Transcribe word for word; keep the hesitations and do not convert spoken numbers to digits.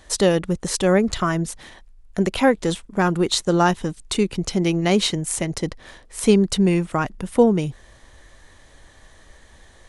stirred with the stirring times, and the characters round which the life of two contending nations centred seemed to move right before me.